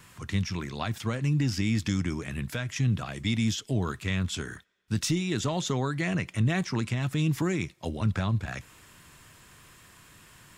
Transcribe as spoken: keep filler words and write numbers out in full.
potentially life-threatening disease due to an infection, diabetes, or cancer. The tea is also organic and naturally caffeine-free, a one-pound pack.